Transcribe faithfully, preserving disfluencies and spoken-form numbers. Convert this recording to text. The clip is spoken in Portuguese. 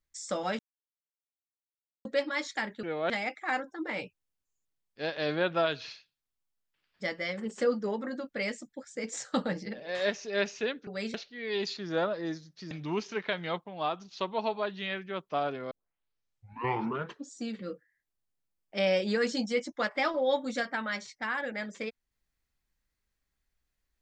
Soja super mais caro, que o Eu acho já é caro também. é, é verdade. Já deve ser o dobro do preço por ser de soja. É, é sempre. O ex... Acho que eles fizeram, eles fizeram a indústria caminhar para um lado só para roubar dinheiro de otário. Não, não é possível. É, e hoje em dia, tipo, até o ovo já tá mais caro, né? Não sei